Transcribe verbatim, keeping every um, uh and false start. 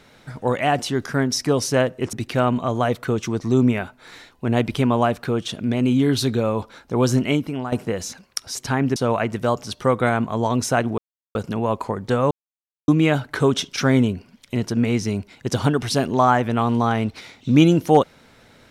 or add to your current skill set, it's become a life coach with Lumia. When I became a life coach many years ago, there wasn't anything like this. It's time to, so I developed this program alongside with, with Noel Cordeau, Lumia Coach Training, and it's amazing. It's one hundred percent live and online, meaningful